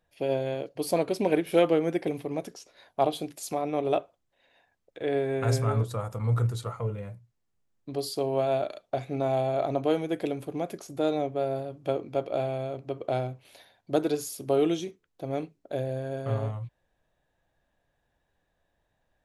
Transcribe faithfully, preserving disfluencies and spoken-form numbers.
فبص انا قسم غريب شويه، بايوميديكال انفورماتكس، معرفش انت تسمع عنه ولا لا. اسمع عنه أه، بصراحة، طب ممكن تشرحه لي يعني؟ بص هو احنا انا بايوميديكال انفورماتكس ده انا ب... ب... ببقى ببقى بدرس بيولوجي، تمام. أه اه.